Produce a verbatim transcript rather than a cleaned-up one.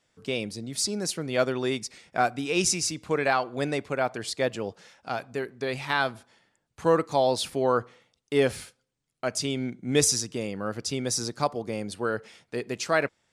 games. And you've seen this from the other leagues. Uh, the A C C put it out when they put out their schedule. Uh, they have protocols for if a team misses a game or if a team misses a couple games where they, they try to